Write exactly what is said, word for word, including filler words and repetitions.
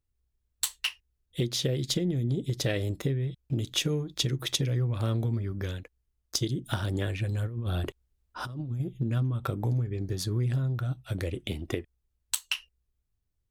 Ekiyaayi ky'enyonyi ekya Entebbe nikyo kirikukirayo obuhanga omu Uganda. Kiri aha nyanja Nalubaale hamwe n'amaka g'omwebembezi w'eihanga agari Entebbe.